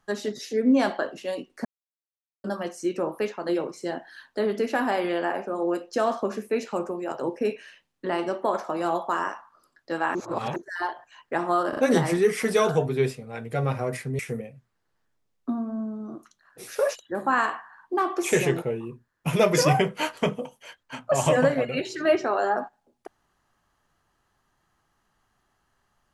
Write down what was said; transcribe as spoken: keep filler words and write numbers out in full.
的是吃面本身那么几种非常的有限，但是对上海人来说，我浇头是非常重要的。我可以来个爆炒腰花，对吧？啊，然后那你直接吃浇头不就行了？你干嘛还要吃面？吃面？嗯，说实话，那不行。确实可以，那不行。不行的原因是为什么呢？